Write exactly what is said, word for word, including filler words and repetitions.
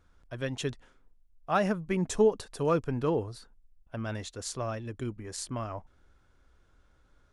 I ventured. I have been taught to open doors. I managed a sly, lugubrious smile.